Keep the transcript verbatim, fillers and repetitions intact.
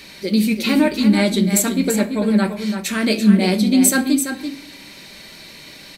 And if you cannot imagine, some people have problem like trying to imagining something, something.